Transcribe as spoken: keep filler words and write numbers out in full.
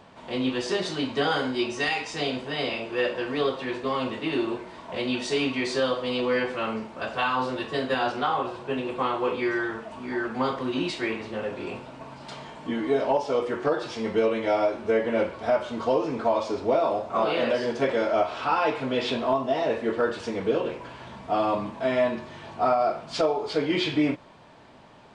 And you've essentially done the exact same thing that the realtor is going to do, and you've saved yourself anywhere from a thousand to ten thousand dollars, depending upon what your your monthly lease rate is going to be. You also, if you're purchasing a building, uh, they're going to have some closing costs as well, oh, uh, yes. and they're going to take a, a high commission on that if you're purchasing a building. Um, and uh, so, so you should be